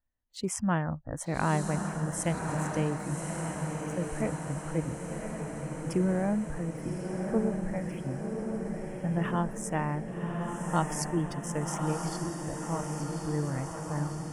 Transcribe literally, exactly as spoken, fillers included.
She smiled as her eye went from the scentless daisy, so pert and pretty, to her own perfume, full of perfume, and the half-sad, half-sweet associations that haunted the blue-eyed clown.